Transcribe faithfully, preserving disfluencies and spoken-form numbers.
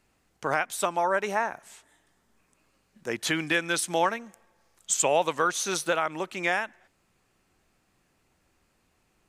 Perhaps some already have. They tuned in this morning, saw the verses that I'm looking at,